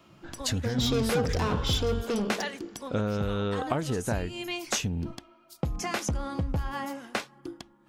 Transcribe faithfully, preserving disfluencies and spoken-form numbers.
请神迷信什么。呃，而且在请